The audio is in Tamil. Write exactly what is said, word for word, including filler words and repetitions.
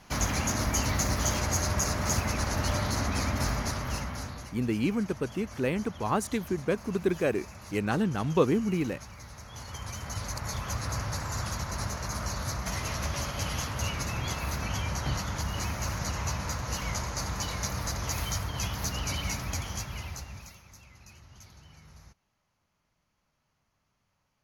இந்த ஈவென்ட்ட பத்தி கிளையண்ட் பாசிட்டிவ் ஃபீட்பேக் கொடுத்திருக்காரு, என்னால நம்பவே முடியல.